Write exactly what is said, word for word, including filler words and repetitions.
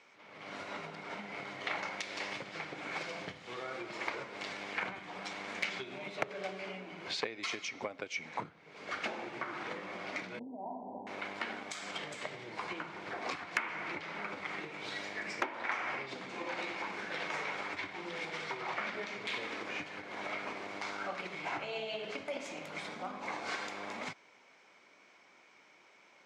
sedici e cinquantacinque. Ok, e che paese è questo qua?